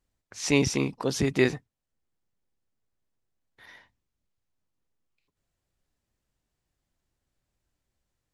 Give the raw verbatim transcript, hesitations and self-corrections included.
Sim, sim, com certeza.